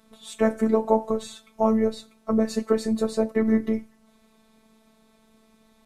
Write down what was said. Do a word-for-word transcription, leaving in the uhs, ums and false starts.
Staphylococcus aureus, a bacillus susceptibility.